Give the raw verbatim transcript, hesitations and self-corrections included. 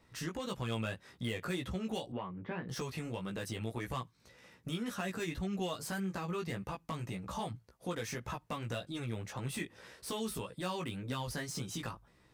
直播的朋友们也可以通过网站收听我们的节目回放。您还可以通过 三 w 点 팟빵 点 com 或者是 팟빵的应用程序搜索一零一三信息港。